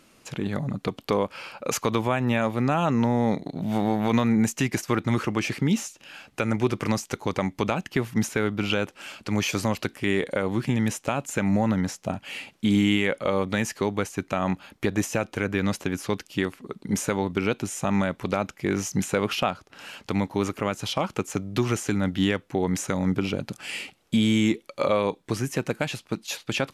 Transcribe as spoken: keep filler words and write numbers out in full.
регіону. Тобто складування вина, ну, воно не стільки створить нових робочих місць та не буде приносити такого там податків в місцевий бюджет, тому що, знову ж таки, вугільні міста – це мономіста. І в Донецькій області там п'ятдесят-дев'яносто відсотків місцевого бюджету – це саме податки з місцевих шахт. Тому, коли закривається шахта, це дуже сильно б'є по місцевому бюджету. І е, позиція така, що спочатку